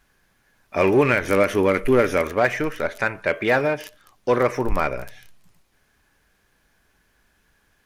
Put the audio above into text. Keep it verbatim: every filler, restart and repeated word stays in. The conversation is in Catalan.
Algunes de les obertures dels baixos estan tapiades o reformades.